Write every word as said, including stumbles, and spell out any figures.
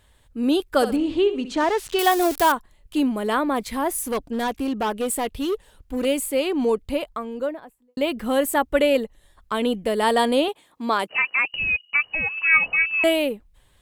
मी कधीही विचारच केला नव्हता की मला माझ्या स्वप्नातील बागेसाठी पुरेसे मोठे अंगण असलेले घर सापडेल आणि दलालाने माझ्या